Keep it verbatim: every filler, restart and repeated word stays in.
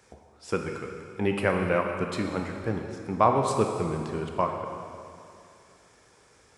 said the cook, and he counted out the two hundred pennies, and Baba slipped them into his pocket.